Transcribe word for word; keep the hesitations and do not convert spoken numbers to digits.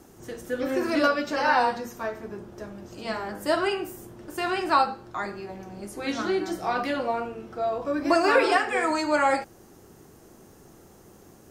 Siblings because we love each other, yeah. we just fight for the dumbest. Yeah, thing. siblings. Siblings all argue anyways. We usually just all get along and go. But we when we were younger, we would argue.